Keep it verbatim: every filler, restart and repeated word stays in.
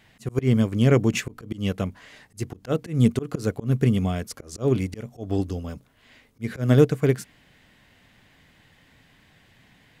время вне рабочего кабинета. Депутаты не только законы принимают, сказал лидер облдумы. Михаил Налетов, Александр.